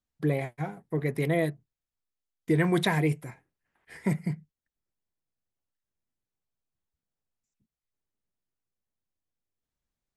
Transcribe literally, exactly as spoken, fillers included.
compleja porque tiene, tiene muchas aristas.